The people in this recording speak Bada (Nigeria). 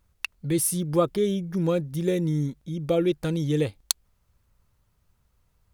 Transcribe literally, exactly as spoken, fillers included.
Besi buake ijuma dileni ibalue tani yele.